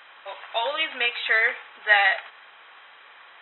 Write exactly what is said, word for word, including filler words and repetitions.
always make sure that